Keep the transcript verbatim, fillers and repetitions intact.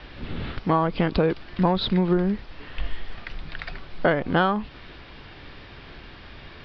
Well, I can't type. Mouse mover. Alright, now